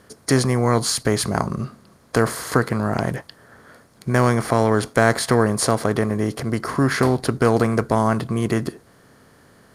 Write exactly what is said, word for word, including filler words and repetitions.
Disney World's Space Mountain, their frickin' ride. Knowing a follower's backstory and self-identity can be crucial to building the bond needed